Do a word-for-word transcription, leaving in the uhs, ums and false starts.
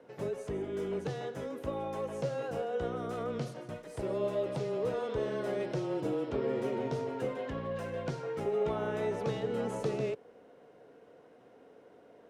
for sins and false alarms, soar to America the brave. Wise men say